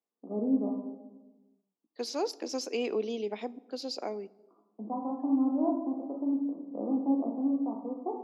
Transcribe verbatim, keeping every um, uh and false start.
غريبة. قصص؟ قصص إيه قولي لي، باحب القصص أوي. أنتِ عارفة أصلًا مرّة كنت كنت تقريبًا سنة ألفين وتسعتاشر